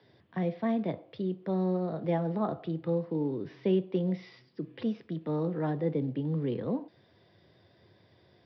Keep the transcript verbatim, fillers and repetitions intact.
I find that people, there are a lot of people who say things to please people rather than being real.